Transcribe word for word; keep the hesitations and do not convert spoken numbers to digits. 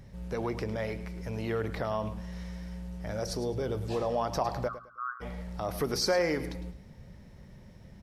that we can make in the year to come. And that's a little bit of what I want to talk about. Uh, for the saved,